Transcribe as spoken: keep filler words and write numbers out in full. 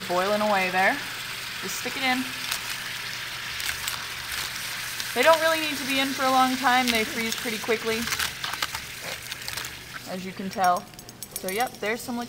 boiling away there. Just stick it in. They don't really need to be in for a long time. They freeze pretty quickly, as you can tell. So yep, there's some liquid